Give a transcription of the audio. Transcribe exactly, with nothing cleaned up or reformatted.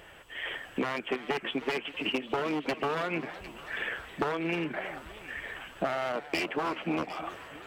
neunzehnhundertsechsundsechzig in Bonn geboren. Bonn, äh, Beethoven